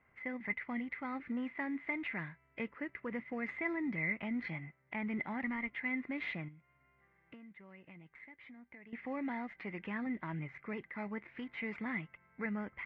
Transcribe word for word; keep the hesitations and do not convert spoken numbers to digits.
Silver twenty twelve Nissan Sentra, equipped with a four-cylinder engine and an automatic transmission. Enjoy an exceptional thirty-four miles to the gallon on this great car with features like remote